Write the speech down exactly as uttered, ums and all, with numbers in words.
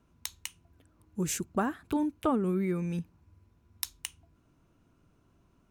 Òṣùpá tó ń tàn lórí omi